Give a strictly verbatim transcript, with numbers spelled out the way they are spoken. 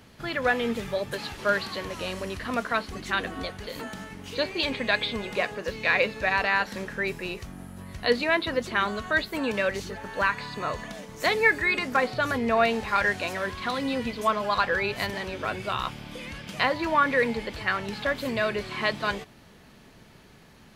To run into Vulpes first in the game when you come across the town of Nipton. Just the introduction you get for this guy is badass and creepy. As you enter the town, the first thing you notice is the black smoke. Then you're greeted by some annoying powder ganger telling you he's won a lottery, and then he runs off. As you wander into the town, you start to notice heads on